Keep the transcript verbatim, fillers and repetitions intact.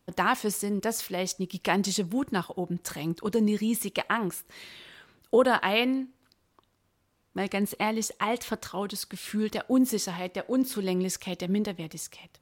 dafür sind, dass vielleicht eine gigantische Wut nach oben drängt oder eine riesige Angst oder ein, mal ganz ehrlich, altvertrautes Gefühl der Unsicherheit, der Unzulänglichkeit, der Minderwertigkeit.